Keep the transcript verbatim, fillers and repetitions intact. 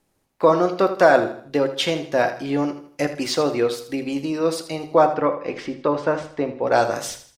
Con un total de ochenta y un episodios divididos en cuatro exitosas temporadas.